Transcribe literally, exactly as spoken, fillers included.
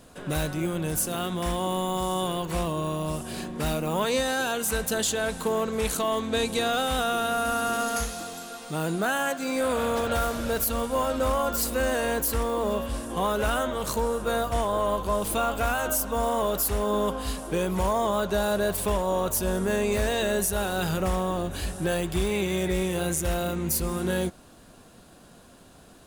مدیونتم آقا، برای عرض تشکر میخوام بگم من مدیونم به تو با لطف تو، حالم خوبه آقا فقط با تو. به مادرت فاطمه زهرا نگیری ازم تو نگو